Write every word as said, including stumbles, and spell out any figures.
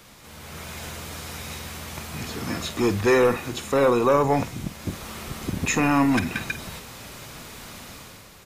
So that's good there. It's fairly level. Trim and